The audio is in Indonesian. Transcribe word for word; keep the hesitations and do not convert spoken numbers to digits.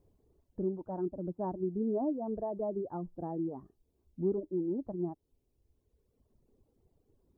terumbu karang terbesar di dunia yang berada di Australia. Burung ini ternyata